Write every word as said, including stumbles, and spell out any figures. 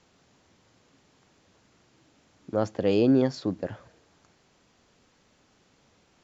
настроение супер